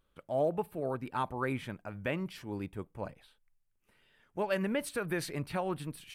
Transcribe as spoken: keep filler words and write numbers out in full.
all before the operation eventually took place. Well, in the midst of this intelligence